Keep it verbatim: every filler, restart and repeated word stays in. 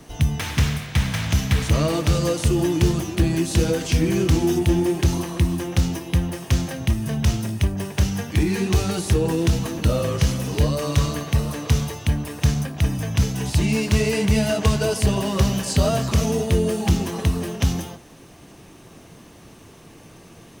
Заголосують тисячі рук, і висок наш флаг. Синє небо до сонця круг.